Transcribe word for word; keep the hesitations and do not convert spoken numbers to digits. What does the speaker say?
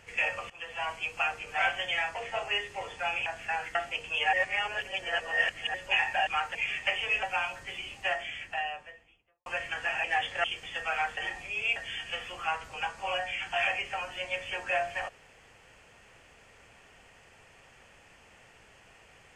osiemdziesiątym narodzenia podstawuje spousta miejsca w tej knihe. Miałem nadzieję, że spousta máte. Takže my vám, kteří jste vůbec nezahájí náš traží třeba na sedí, ve sluchátku na kole, ale taky samozřejmě při krásné